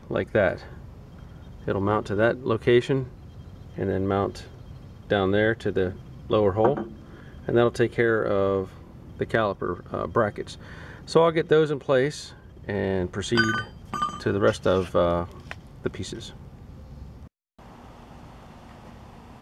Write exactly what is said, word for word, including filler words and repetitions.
like that. It'll mount to that location and then mount down there to the lower hole, and that'll take care of the caliper uh, brackets. So I'll get those in place and proceed to the rest of uh, the pieces.